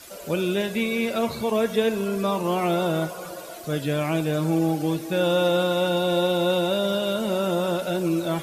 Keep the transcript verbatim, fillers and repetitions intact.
والذي أخرج المرعى فجعله غثاء